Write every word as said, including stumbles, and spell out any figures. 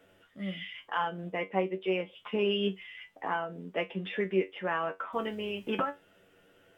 Mm. Um, they pay the G S T. Um, they contribute to our economy. 이번